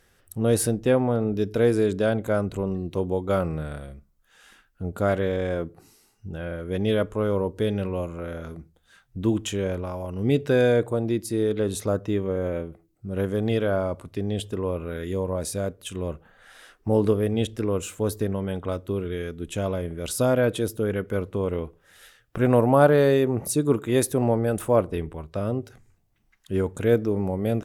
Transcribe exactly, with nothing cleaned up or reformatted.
Noi suntem de treizeci de ani ca într-un tobogan în care venirea pro-europenilor duce la o anumită condiție legislativă, revenirea putiniștilor, euroasiaticilor, moldoveniștilor și fostei nomenclaturi ducea la inversarea acestui repertoriu. Prin urmare, sigur că este un moment foarte important, eu cred un moment